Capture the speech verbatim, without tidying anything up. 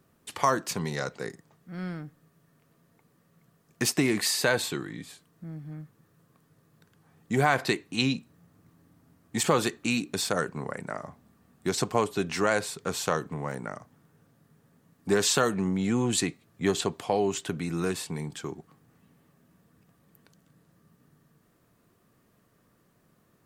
part to me, I think. Mm. It's the accessories. Mm-hmm. You have to eat. You're supposed to eat a certain way now. You're supposed to dress a certain way now. There's certain music you're supposed to be listening to.